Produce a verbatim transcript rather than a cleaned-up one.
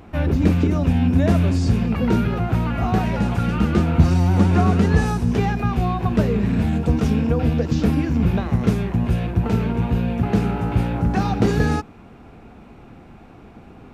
You'll never see. Oh yeah. Don't you look at my woman, baby? Don't you know that she is mine? Don't you look?